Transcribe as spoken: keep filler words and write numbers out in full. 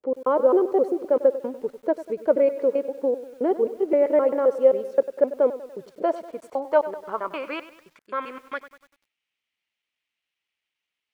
पुरातनं पुस्तकं पुस्तकविक्रयेतुः पुनर्विक्रयणास्य पुस्तकं उचितस्थितौ भवेत् इति